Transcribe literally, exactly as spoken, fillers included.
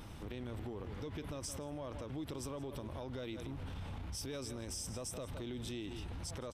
Время в город. До пятнадцатого марта будет разработан алгоритм, связанный с доставкой людей с красной